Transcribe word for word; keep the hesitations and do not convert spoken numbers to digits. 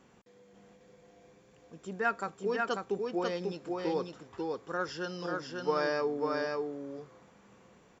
У тебя какой-то тупой анекдот про жену.